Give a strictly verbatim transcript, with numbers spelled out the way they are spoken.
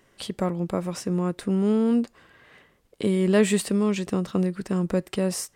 qui parleront pas forcément à tout le monde. Et là, justement, j'étais en train d'écouter un podcast